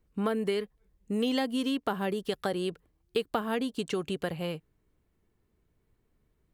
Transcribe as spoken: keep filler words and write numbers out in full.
مندر نیلاگیری پہاڑی کے قریب ایک پہاڑی کی چوٹی پر ہے۔